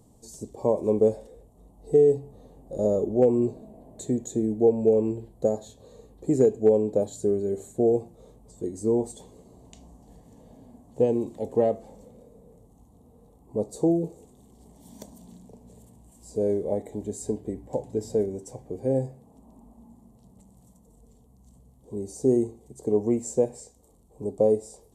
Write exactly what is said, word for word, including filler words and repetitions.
This is the part number here, uh, one two two one one P Z one zero zero four. It's the exhaust. Then I grab my tool, so I can just simply pop this over the top of here, and you see it's got a recess in the base.